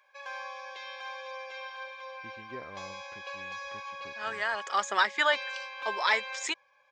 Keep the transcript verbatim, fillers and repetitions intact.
You can get around pretty pretty quickly. Oh yeah, that's awesome. I feel like oh, I've seen